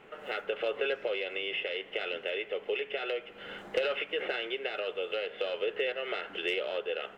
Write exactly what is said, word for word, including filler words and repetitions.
حد فاصل پایانی شهید کلانتری تا پل کلاک، ترافیک سنگین در آزادراه صاحب تهران محدوده عادران.